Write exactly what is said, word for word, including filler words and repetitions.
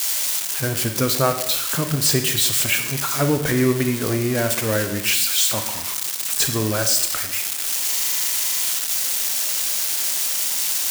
And if it does not compensate you sufficiently, I will pay you immediately after I reach Stockholm, to the last penny.